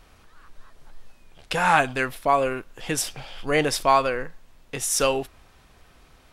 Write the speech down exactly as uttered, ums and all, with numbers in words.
God, their father, his Reyna's father, is so